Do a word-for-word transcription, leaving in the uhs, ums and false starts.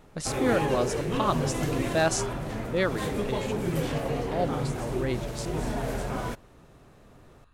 My spirit was, upon this, I confess, very impatient, almost outrageous.